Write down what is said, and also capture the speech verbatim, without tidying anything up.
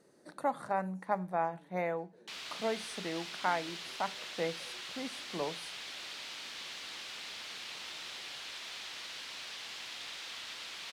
Crochan, camfa, rhew, croesryw, caed, ffacbys, clustflws.